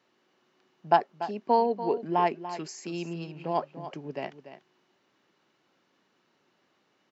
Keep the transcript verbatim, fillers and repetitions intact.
But people would like to see me not do that.